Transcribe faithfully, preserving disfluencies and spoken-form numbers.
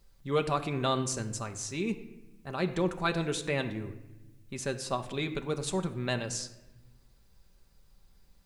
You are talking nonsense, I see, and I don't quite understand you, he said softly, but with a sort of menace.